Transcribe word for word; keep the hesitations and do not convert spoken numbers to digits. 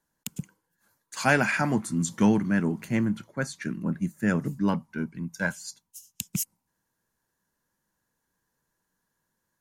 Tyler Hamilton's gold medal came into question when he failed a blood doping test.